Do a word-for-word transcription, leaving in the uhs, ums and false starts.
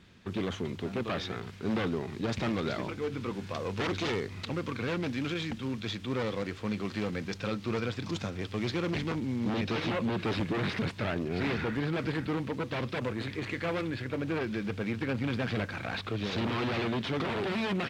Aquí el asunto. ¿Qué pasa? Endollo, ya está endollado. Estoy francamente preocupado. ¿Por qué? Hombre, porque realmente, yo no sé si tu tesitura radiofónica últimamente está a la altura de las circunstancias, porque es que ahora mismo... Mi, tesi mi tesitura está extraña. ¿eh? Sí, es que tienes una tesitura un poco torta, porque es, es que acaban exactamente de, de, de pedirte canciones de Ángela Carrasco. Yo... Sí, no, ya lo he dicho. ¿Cómo te digo?